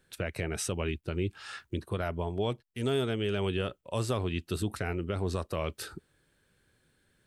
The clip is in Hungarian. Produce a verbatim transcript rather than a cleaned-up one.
fel kellene szabadítani, mint korábban volt. Én nagyon remélem, hogy a, azzal, hogy itt az ukrán behozatalt